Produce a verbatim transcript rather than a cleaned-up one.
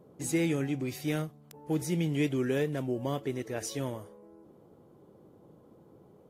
Utiliser un lubrifiant pour diminuer douleur dans le moment de pénétration.